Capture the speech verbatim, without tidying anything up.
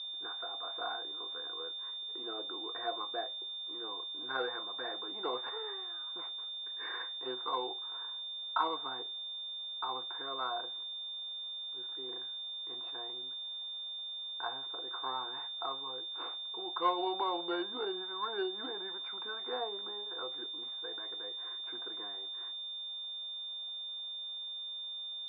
not side by side, you know what I'm saying, but, you know, have my back, you know, not have my back, but, you know what I'm saying. And so I was like, I was paralyzed with fear and shame. I started crying. I was like, I'm gonna call my mama, man. You ain't even real. You ain't even true to the game, man. That was what we used to say back in the day, true to the game.